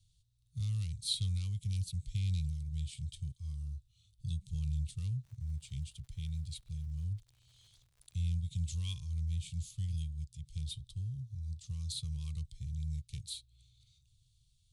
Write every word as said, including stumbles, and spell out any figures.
Alright, so now we can add some panning automation to our Loop one intro. I'm going to change to panning display mode. And we can draw automation freely with the pencil tool. And I'll draw some auto panning that gets